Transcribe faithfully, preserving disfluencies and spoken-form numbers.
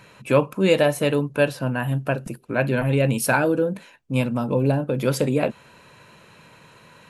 Yo pudiera ser un personaje en particular, yo no sería ni Sauron ni el Mago Blanco, yo sería